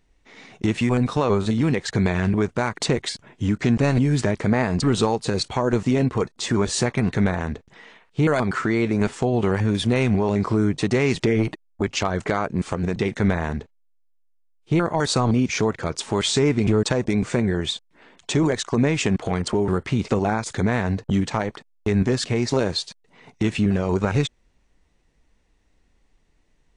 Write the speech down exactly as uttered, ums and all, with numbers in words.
If you enclose a Unix command with backticks, you can then use that command's results as part of the input to a second command. Here I'm creating a folder whose name will include today's date, which I've gotten from the date command. Here are some neat shortcuts for saving your typing fingers. Two exclamation points will repeat the last command you typed, in this case list. If you know the history